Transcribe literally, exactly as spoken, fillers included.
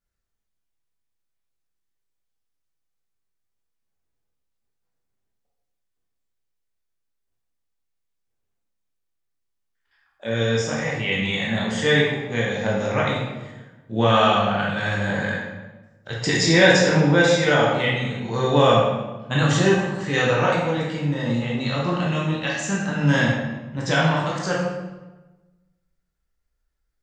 آآ صحيح، يعني أنا أشاركك هذا الرأي، و آآ التأثيرات المباشرة يعني و أنا أشاركك في هذا الرأي، ولكن يعني أظن أنه من الأحسن أن نتعمق أكثر